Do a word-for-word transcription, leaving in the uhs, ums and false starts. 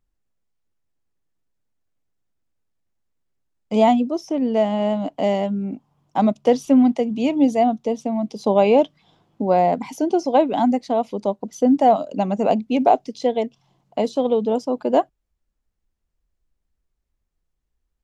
يعني بُص ال آمم، أمّا بترسم وأنت كبير مش زي ما بترسم وأنت صغير، وباحس وأنت صغير بيبقى عندك شغف وطاقة، بس أنت لمّا تبقى كبير بقى بتتشغل آآ، شغل ودراسة وكده